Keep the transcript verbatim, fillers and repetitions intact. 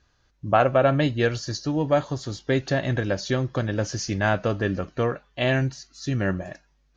Barbara Meyers estuvo bajo sospecha en relación con el asesinato del doctor Ernst Zimmermann.